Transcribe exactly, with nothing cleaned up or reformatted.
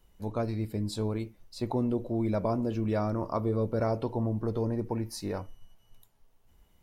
avvocati difensori secondo cui la banda Giuliano aveva operato come un plotone di polizia.